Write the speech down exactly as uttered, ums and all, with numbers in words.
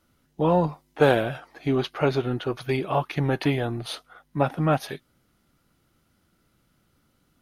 While there he was president of the Archimedeans Mathematics.